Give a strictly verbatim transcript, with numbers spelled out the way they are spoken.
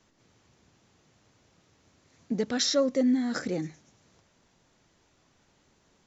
да пошел ты нахрен